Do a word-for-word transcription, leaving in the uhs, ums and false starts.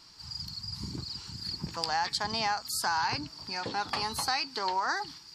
The latch on the outside. You open up the inside door.